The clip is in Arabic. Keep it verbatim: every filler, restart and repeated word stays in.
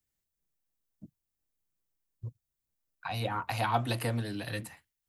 هي ع- هي عبلة كامل اللي قالتها.